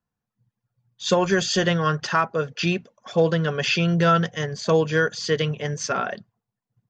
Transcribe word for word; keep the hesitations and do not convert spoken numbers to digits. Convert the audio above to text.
Soldier sitting on top of Jeep holding a machine gun and soldier sitting inside.